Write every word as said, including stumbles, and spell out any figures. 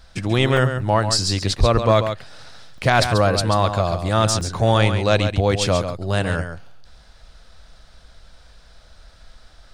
Weimer, Martin Cizikas, Clutterbuck, Kasparaitis, Malakhov, Janssen, McCoy, Leddy, Boychuk, Leonard.